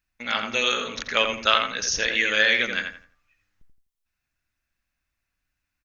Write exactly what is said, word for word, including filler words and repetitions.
andere und glauben dann, es sei ihre eigene.